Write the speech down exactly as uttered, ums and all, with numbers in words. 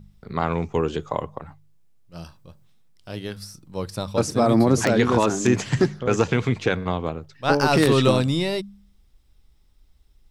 من اون پروژه کار کنم. به به. اگه واکسن خواستید برای ما رو اگه خواستید بذاریم اون کنار براتون. من عضلانی